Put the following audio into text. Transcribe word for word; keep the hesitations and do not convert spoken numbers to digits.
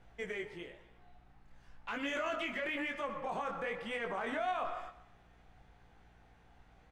देखिए, अमीरों की गरीबी तो बहुत देखी है भाइयों,